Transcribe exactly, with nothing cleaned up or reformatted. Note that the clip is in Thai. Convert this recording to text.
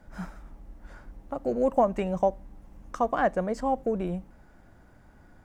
ถ้ากูพูดความจริงเขาเขาก็อาจจะไม่ชอบกูดี